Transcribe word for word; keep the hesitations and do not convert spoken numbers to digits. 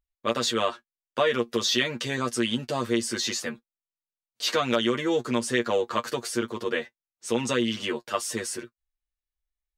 私はパイロット支援啓発インターフェースシステム。機関がより多くの成果を獲得することで存在意義を達成する。